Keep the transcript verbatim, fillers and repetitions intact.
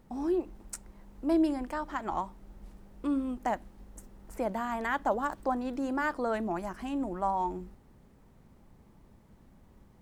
โอ้ยไม่มีเงิน เก้าพัน หรออืมแต่เสียดายนะแต่ว่าตัวนี้ดีมากเลยหมออยากให้หนูลอง